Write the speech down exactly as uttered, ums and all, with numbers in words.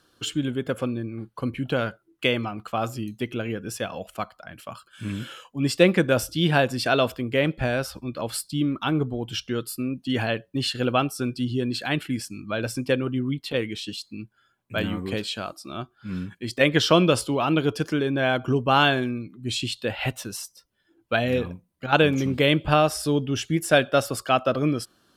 Spiele wird ja von den Computergamern quasi deklariert, ist ja auch Fakt einfach. Mhm. Und ich denke, dass die halt sich alle auf den Game Pass und auf Steam Angebote stürzen, die halt nicht relevant sind, die hier nicht einfließen, weil das sind ja nur die Retail-Geschichten bei ja, U K-Charts. Ne? Mhm. Ich denke schon, dass du andere Titel in der globalen Geschichte hättest, weil ja, gerade in den Game Pass so, du spielst halt das, was gerade da drin ist.